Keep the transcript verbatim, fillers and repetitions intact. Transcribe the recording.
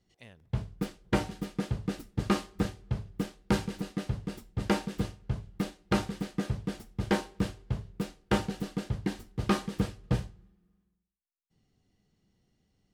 N.